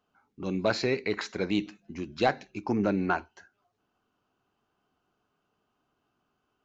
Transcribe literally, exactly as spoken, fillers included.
d'on va ser extradit, jutjat i condemnat.